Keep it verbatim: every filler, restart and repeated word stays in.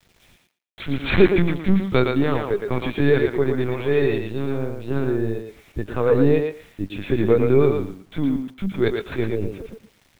tout, tout, tout se passe bien en fait. Quand tu sais avec quoi les mélanger et bien, bien les, les travailler et que tu fais les bonnes doses, tout, tout peut être très bon en fait.